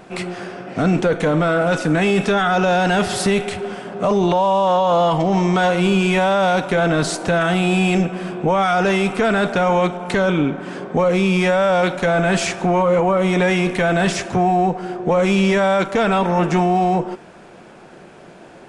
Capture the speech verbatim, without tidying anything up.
أنت كما أثنيت على نفسك. اللهم إياك نستعين وعليك نتوكل وإياك نشكو وإليك نشكو وإياك نرجو.